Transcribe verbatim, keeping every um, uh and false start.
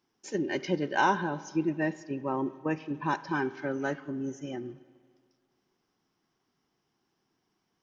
Wilson attended Aarhus University while working part-time for a local museum.